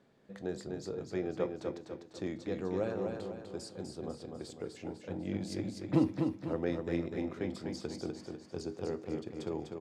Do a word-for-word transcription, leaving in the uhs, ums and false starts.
mechanisms that have been adopted to get around this enzymatic restriction and use the, or maybe the incretin system as a therapeutic tool.